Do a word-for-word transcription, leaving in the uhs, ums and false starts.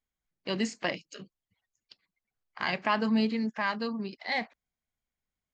Eu desperto. Aí pra dormir, de- pra dormir. É,